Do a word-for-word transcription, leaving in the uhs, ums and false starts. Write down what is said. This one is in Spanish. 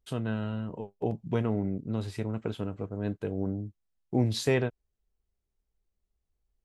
persona, o, o, bueno, un- no sé si era una persona propiamente, un, un ser